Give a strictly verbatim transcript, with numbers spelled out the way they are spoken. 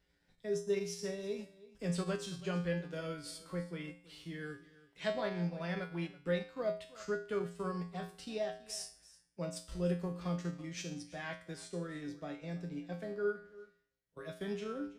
as they say. And so let's just jump into those quickly here. Headline in Willamette Week, bankrupt crypto firm F T X wants political contributions back. This story is by Anthony Effinger, or Effinger.